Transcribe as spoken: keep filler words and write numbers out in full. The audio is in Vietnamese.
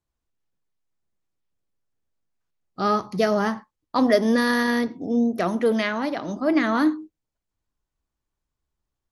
Ờ, giàu hả? Ông định à, chọn trường nào á, chọn khối nào á?